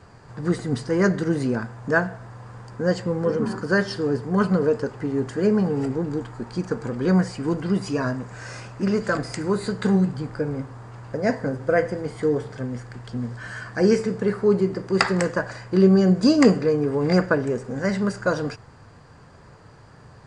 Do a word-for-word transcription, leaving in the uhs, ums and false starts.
допустим, стоят друзья, да, значит, мы можем mm-hmm. сказать, что, возможно, в этот период времени у него будут какие-то проблемы с его друзьями или там с его сотрудниками, понятно, с братьями, сестрами, с какими-то. А если приходит, допустим, это элемент денег для него не полезный, значит, мы скажем, что